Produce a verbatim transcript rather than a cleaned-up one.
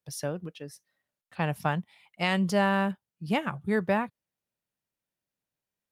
episode, which is kind of fun. And uh, yeah, we're back